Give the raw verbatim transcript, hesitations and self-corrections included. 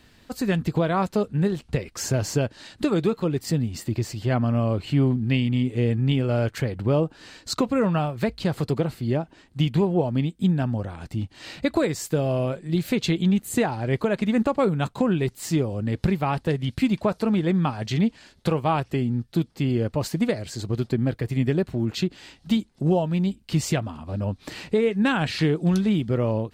di antiquariato nel Texas, dove due collezionisti che si chiamano Hugh Nani e Neil Treadwell scoprirono una vecchia fotografia di due uomini innamorati, e questo li fece iniziare quella che diventò poi una collezione privata di più di quattromila immagini trovate in tutti i posti diversi, soprattutto in mercatini delle pulci, di uomini che si amavano. E nasce un libro